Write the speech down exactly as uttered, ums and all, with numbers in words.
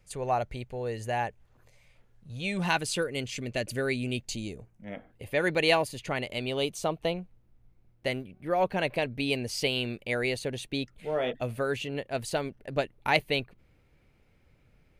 to a lot of people is that you have a certain instrument that's very unique to you. Yeah. If everybody else is trying to emulate something, then you're all kind of kind of be in the same area, so to speak. Right. A version of some, but I think